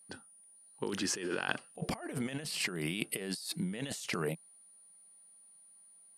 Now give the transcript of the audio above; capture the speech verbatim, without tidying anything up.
What would you say to that? Well, part of ministry is ministering.